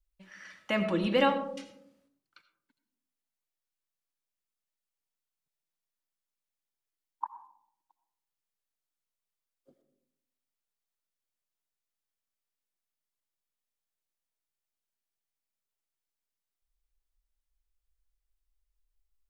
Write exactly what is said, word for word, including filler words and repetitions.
Tempo libero?